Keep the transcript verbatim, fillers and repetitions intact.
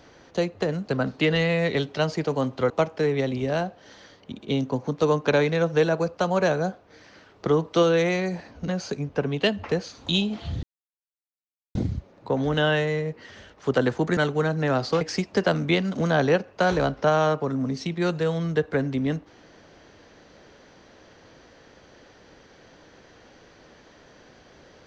Chaitén te mantiene el tránsito control, parte de vialidad, y en conjunto con Carabineros de la Cuesta Moraga, producto de intermitentes, y comuna de Futalefupri en algunas nevazonas. Existe también una alerta levantada por el municipio de un desprendimiento